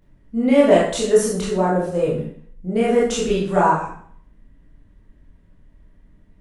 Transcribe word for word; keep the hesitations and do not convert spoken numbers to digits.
never to listen to one of them, never to be dry.